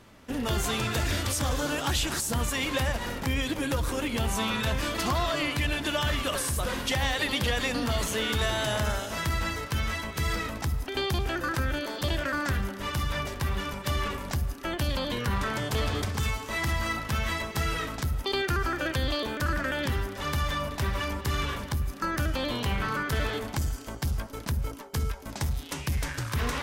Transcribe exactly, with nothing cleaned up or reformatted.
Naz ilə çalır aşıq saz ilə, bülbül oxur yaz ilə, tay günüdür ay dostlar, gəlin gəlin naz ilə.